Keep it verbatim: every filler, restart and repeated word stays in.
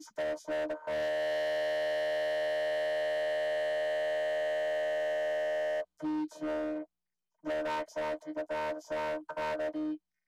Station Teacher, relax out to the band sound quality.